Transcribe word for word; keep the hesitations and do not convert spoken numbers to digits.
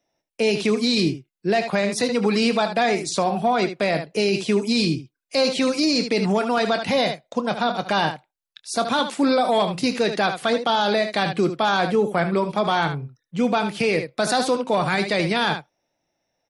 เอ คิว อี และแขวงเซญบุรีวัดได้สองร้อยแปด เอ คิว อี เอ คิว อี เป็นหัวหน่วยวัดแท้คุณภาพอากาศสภาพฝุ่นละอองที่เกิดจากไฟป่าและการจุดป่าอยู่แขวงหลวงพระบางอยู่บางเขตประชาชนก็หายใจยาก